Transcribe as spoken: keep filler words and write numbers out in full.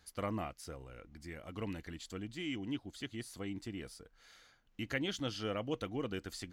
страна целая, где огромное количество людей, и у них у всех есть свои интересы. И, конечно же, работа города — это всегда